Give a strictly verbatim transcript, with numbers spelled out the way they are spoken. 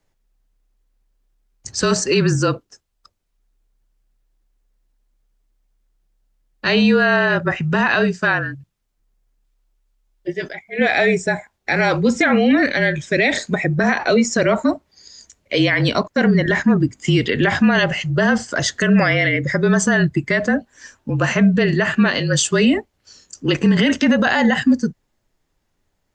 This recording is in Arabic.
صوص ايه بالظبط؟ ايوه بحبها قوي فعلا. بتبقى حلوة قوي صح. انا بصي عموما انا الفراخ بحبها قوي الصراحة، يعني اكتر من اللحمة بكتير. اللحمة انا بحبها في اشكال معينة، يعني بحب مثلا البيكاتا وبحب اللحمة المشوية، لكن غير كده بقى لحمة